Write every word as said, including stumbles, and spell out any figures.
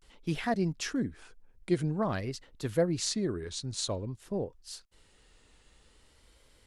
He had in truth given rise to very serious and solemn thoughts.